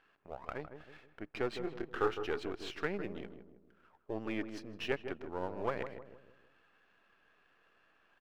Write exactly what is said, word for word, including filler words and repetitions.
Why? Because you have the cursed Jesuit strain in you, only it's injected the wrong way.